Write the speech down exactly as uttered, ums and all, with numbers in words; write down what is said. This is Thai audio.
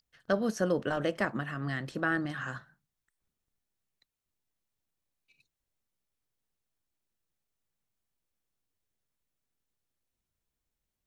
แล้วบทสรุปเราได้กลับมาทำงานที่บ้านไหมคะ